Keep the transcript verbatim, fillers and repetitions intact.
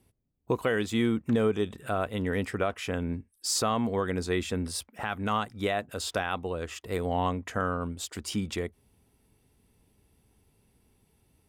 Well, Claire, as you noted uh, in your introduction, some organizations have not yet established a long-term strategic